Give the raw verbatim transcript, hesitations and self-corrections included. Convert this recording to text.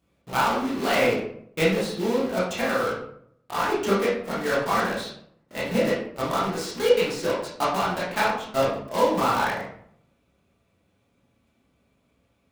While you lay in the swoon of terror, I took it from your harness and hid it among the sleeping silks upon the couch of Oh My.